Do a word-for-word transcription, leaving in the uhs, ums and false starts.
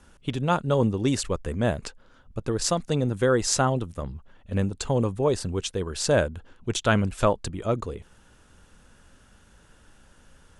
He did not know in the least what they meant, but there was something in the very sound of them, and in the tone of voice in which they were said, which Diamond felt to be ugly.